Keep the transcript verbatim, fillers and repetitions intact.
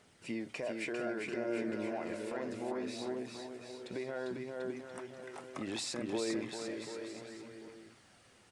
If you capture a game and you want your friend's voice to be heard, you just simply